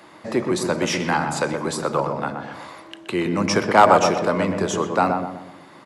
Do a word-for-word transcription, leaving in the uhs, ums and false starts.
Questa vicinanza di questa donna, che non cercava certamente soltanto